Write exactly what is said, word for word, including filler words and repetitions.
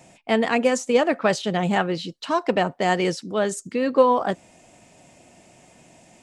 And I guess the other question I have as you talk about that is, was Google a